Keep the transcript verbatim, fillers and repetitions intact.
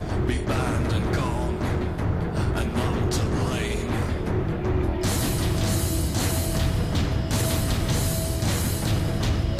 be banned and gone, and none to blame.